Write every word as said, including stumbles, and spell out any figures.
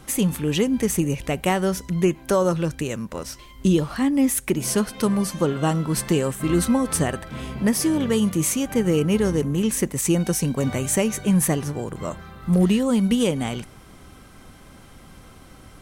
influyentes y destacados de todos los tiempos. Johannes Chrysostomos Wolfgangus Theophilus Mozart nació el veintisiete de enero de mil setecientos cincuenta y seis en Salzburgo. Murió en Viena el